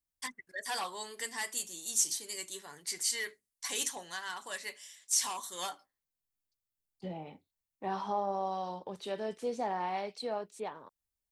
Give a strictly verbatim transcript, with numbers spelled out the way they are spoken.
她选择她老公跟她弟弟一起去那个地方，只是陪同啊，或者是巧合。对，然后我觉得接下来就要讲。